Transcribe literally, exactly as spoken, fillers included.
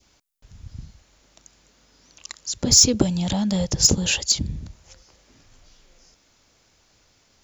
спасибо не рада это слышать